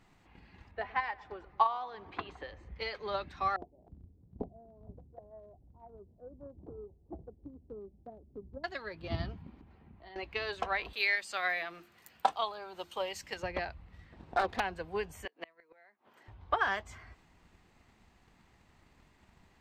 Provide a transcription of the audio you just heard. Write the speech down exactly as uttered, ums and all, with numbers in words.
The hatch was all in pieces. It looked horrible. And so I was able to put the pieces back together again. And it goes right here. Sorry, I'm all over the place because I got all kinds of wood sitting everywhere. But